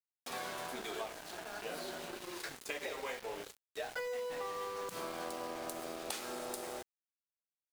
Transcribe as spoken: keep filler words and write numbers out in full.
We do it. Yes. Take it away, boys. Yeah.